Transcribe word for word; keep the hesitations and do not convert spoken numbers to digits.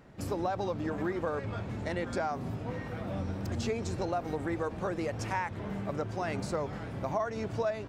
It's the level of your reverb, and it, um, it changes the level of reverb per the attack of the playing. So the harder you play,